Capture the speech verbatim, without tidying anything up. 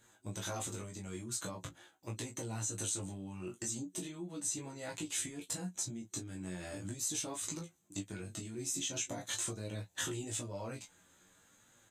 Und dann kauft ihr euch die neue Ausgabe. Und dort lesen ihr sowohl ein Interview, das Simon Jägi geführt hat, mit einem Wissenschaftler über den juristischen Aspekt von dieser kleinen Verwahrung.